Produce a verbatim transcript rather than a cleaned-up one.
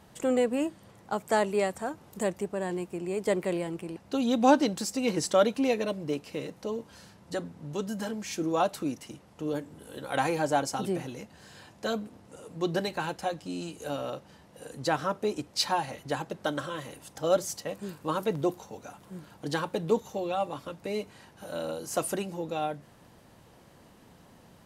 विष्णु ने भी अवतार लिया था धरती पर आने के लिए, जन कल्याण के लिए। तो ये बहुत इंटरेस्टिंग है। हिस्टोरिकली अगर हम देखें तो जब बुद्ध धर्म शुरुआत हुई थी टू अढ़ाई हज़ार साल पहले, तब बुद्ध ने कहा था कि जहाँ पे इच्छा है, जहाँ पे तन्हा है, थर्स्ट है, वहाँ पे दुख होगा, और जहाँ पे दुख होगा वहाँ पे सफरिंग होगा,